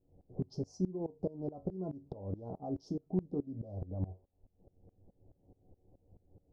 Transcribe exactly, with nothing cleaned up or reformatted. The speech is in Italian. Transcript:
Successivo ottenne la prima vittoria al Circuito di Bergamo.